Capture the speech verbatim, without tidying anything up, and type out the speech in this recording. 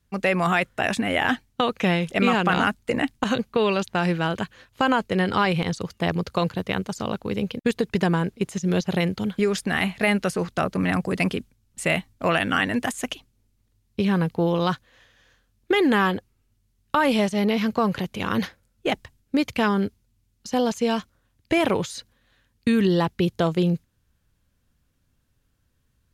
mutta ei mua haittaa, jos ne jää. Okei, en mä ole fanaattinen. Kuulostaa hyvältä. Fanaattinen aiheen suhteen, mutta konkretian tasolla kuitenkin. Pystyt pitämään itsesi myös rentona. Just näin. Rento suhtautuminen on kuitenkin se olennainen tässäkin. Ihana kuulla. Mennään aiheeseen ja ihan konkretiaan. Jep. Mitkä on sellaisia perus ylläpitovinkkejä?